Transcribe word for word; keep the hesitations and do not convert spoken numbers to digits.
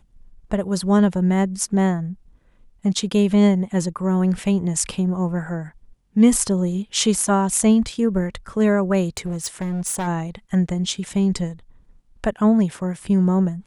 but it was one of Ahmed's men, and she gave in as a growing faintness came over her. Mistily, she saw Saint Hubert clear a way to his friend's side, and then she fainted, but only for a few moments.